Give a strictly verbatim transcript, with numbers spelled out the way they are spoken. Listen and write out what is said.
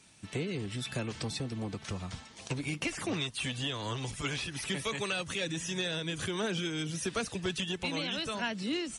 jusqu'à l'obtention de mon doctorat. Qu'est-ce qu'on étudie en morphologie? Parce qu'une fois qu'on a appris à dessiner un être humain, je je sais pas ce qu'on peut étudier pendant huit ans. Radius,